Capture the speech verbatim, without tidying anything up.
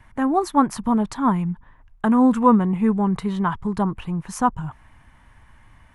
There was once upon a time an old woman who wanted an apple dumpling for supper.